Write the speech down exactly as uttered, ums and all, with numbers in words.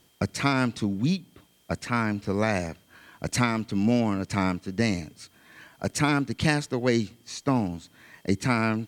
a time to weep, a time to laugh, a time to mourn, a time to dance, a time to cast away stones, a time